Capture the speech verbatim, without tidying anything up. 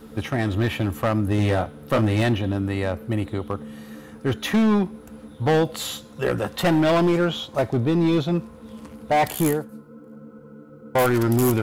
the transmission from the uh, from the engine in the uh, Mini Cooper. There's two bolts. They're the ten millimeters like we've been using back here. Already removed